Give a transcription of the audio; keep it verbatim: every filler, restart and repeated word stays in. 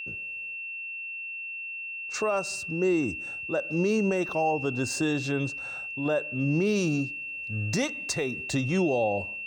Trust me. Let me make all the decisions. Let me dictate to you all